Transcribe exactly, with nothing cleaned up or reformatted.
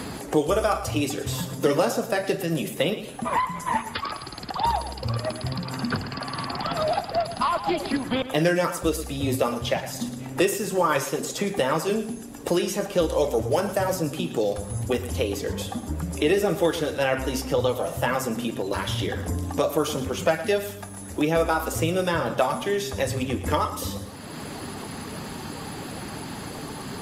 But what about tasers? They're less effective than you think? I'll get you, bitch. And they're not supposed to be used on the chest. This is why since two thousand, police have killed over one thousand people with tasers. It is unfortunate that our police killed over one thousand people last year. But for some perspective, we have about the same amount of doctors as we do cops,